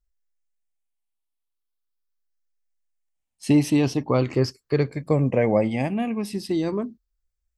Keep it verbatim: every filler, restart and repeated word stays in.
Sí, sí, ya sé cuál, que es, creo que con Raguayana, algo así se llama.